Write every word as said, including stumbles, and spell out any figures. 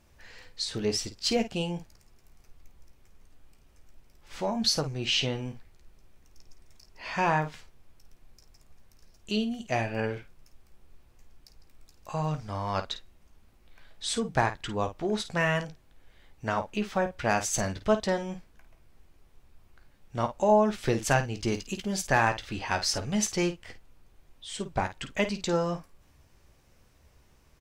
So let's say checking form submission have any error or not. So back to our Postman. Now if I press send button, now all fields are needed. It means that we have some mistake. So back to editor.